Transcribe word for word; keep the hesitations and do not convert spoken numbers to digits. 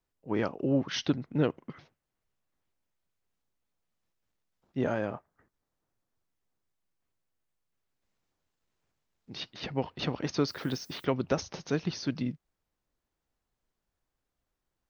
Oh ja, oh, stimmt, ne? Ja, ja. Ich, ich habe auch, ich habe auch echt so das Gefühl, dass ich glaube, das tatsächlich so die,